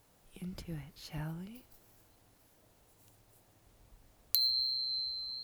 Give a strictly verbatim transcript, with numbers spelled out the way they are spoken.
into it, shall we?